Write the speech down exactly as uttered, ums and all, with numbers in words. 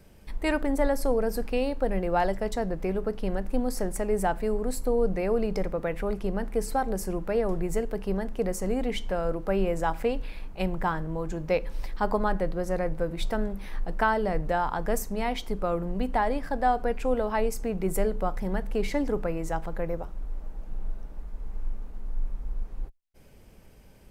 तेरुपिंजल सोगरजु के पननिवालकच्या दतेलु पर कीमत की मुसलसल इजाफी उरुस्तो देव लीटर पर पेट्रोल कीमत के स्वारलस रुपये और डीजल पर कीमत की रसली रिश्त रुपये इजाफे इम्कान मौजूद है। हुकूमत दो हज़ार बीस काल द अगस्त म्याश्ती पर उड़ुंबी तारीख द पेट्रोल और हाई स्पीड डीजल पर कीमत के शल रुपये इजाफा करेगा।